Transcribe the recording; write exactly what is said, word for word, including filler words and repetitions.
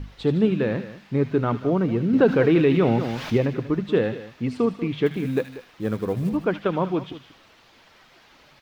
சென்னையில நேத்து நான் போன எந்த கடையிலையும் எனக்கு பிடிச்ச இசோ டி ஷர்ட் இல்ல. எனக்கு ரொம்ப கஷ்டமா போச்சு.